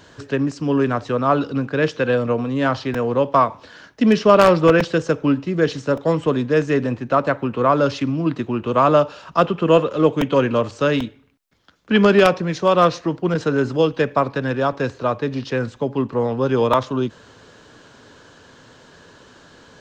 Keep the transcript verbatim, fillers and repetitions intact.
extremismului național în creștere în România și în Europa, Timișoara își dorește să cultive și să consolideze identitatea culturală și multiculturală a tuturor locuitorilor săi. Primăria Timișoara își propune să dezvolte parteneriate strategice în scopul promovării orașului